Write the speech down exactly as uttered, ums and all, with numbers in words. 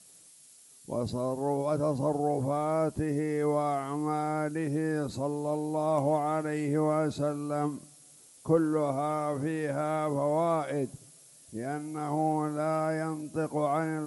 وتصرفاته وأعماله صلى الله عليه وسلم كلها فيها فوائد، لأنه لا ينطق عن